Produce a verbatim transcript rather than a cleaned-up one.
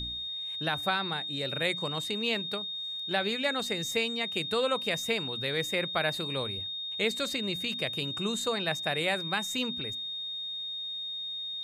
la fama y el reconocimiento, la Biblia nos enseña que todo lo que hacemos debe ser para su gloria. Esto significa que incluso en las tareas más simples,